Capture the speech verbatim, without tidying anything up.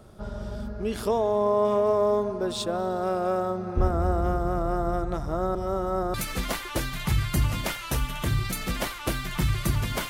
میخوام بشم من هم